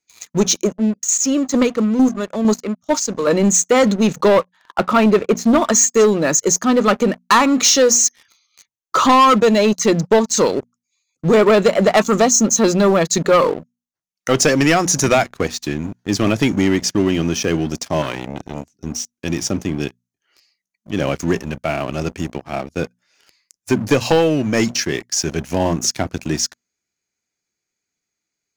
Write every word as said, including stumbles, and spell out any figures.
which it seemed to make a movement almost impossible. And instead we've got a kind of, it's not a stillness, it's kind of like an anxious, carbonated bottle where, where the, the effervescence has nowhere to go. I would say, I mean, the answer to that question is one I think we're exploring on the show all the time, and, and, and it's something that, you know, I've written about and other people have, that the, the whole matrix of advanced capitalist